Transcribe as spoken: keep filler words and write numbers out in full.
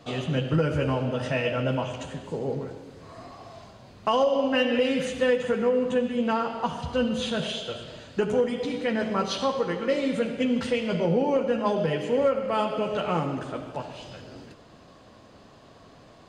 is met bluffen ondigheid aan de macht gekomen. Al mijn leeftijdgenoten die na achtenzestig de politiek en het maatschappelijk leven ingingen, behoorden al bij voorbaat tot de aangepaste.